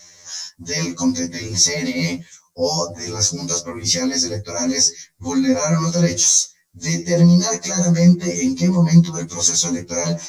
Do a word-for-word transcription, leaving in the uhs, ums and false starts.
del Comité del I C N E o de las juntas provinciales electorales vulneraron los derechos. Determinar claramente en qué momento del proceso electoral